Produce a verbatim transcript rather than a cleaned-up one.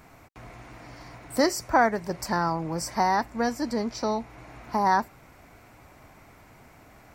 This part of the town was half residential, half